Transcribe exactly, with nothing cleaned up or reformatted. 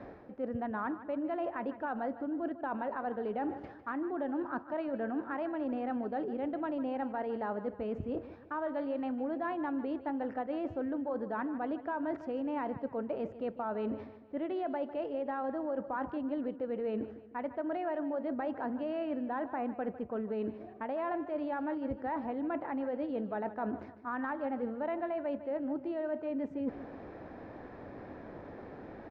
வைத்திருந்த நான் பெண்களை அடிக்காமல் துன்புறுத்தாமல் அவர்களிடம் அன்புடனும் அக்கறையுடனும் அரை மணி நேரம் முதல் இரண்டு மணி நேரம் வரையிலாவது பேசி அவர்கள் என்னை முழுதாய் நம்பி தங்கள் கதையை சொல்லும் போதுதான் வலிக்காமல் செயினை அரித்து கொண்டு எஸ்கேப் ஆவேன். திருடிய பைக்கை ஏதாவது ஒரு பார்க்கிங்கில் விட்டு விடுவேன். அடுத்த முறை வரும்போது பைக் அங்கேயே இருந்தால் பயன்படுத்திக் கொள்வேன். அடையாளம் தெரியாமல் இருக்க ஹெல்மெட் அணிவது என் வழக்கம். ஆனால் எனது விவரங்களை வைத்து நூற்றி எழுபத்தி ஐந்து சி